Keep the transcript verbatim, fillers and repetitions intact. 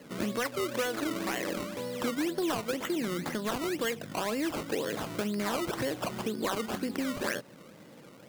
Embrace's gloves required. Give you the leverage you need to let Embrace all your scores from narrow strips to wide sweeping serves.